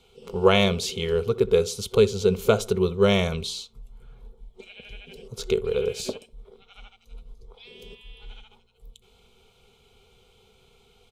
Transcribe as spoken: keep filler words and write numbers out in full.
rams here. Look at this. This place is infested with rams. Let's get rid of this.